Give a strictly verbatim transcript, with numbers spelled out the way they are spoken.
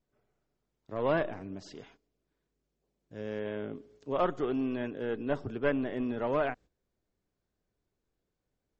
روائع المسيح. وأرجو أن ناخد لبالنا أن روائع